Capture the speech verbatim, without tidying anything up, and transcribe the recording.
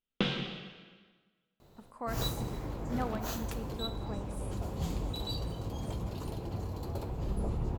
Of course, no one can take your place.